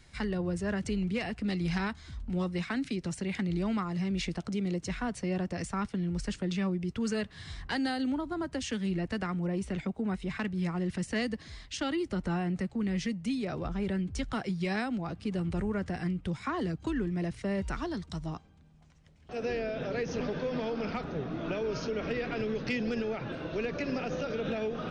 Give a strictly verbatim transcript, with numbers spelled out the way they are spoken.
حل وزارة بأكملها، موضحا في تصريح اليوم على هامش تقديم الاتحاد سيارة إسعاف للمستشفى الجهوي بتوزر أن المنظمة التشغيلة تدعم رئيس الحكومة في حربه على الفساد، شريطة أن تكون جدية وغير انتقائية، مؤكدا ضرورة أن تحال كل الملفات على القضاء. هذا رئيس الحكومة هو من حقه له الصلاحية أنه يقيل منه واحد، ولكن ما أستغرب له